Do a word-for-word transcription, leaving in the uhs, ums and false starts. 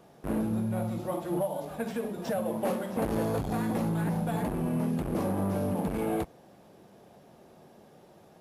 The nurses run through halls until the telephone rings. Back, back, back.